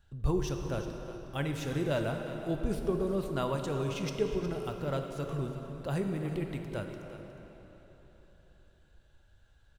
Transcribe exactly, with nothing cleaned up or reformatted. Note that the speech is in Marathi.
उद्भवू शकतात आणि शरीराला ओपिस्टोडोनोस नावाच्या वैशिष्ट्यपूर्ण आकारात जखडून काही मिनिटे टिकतात.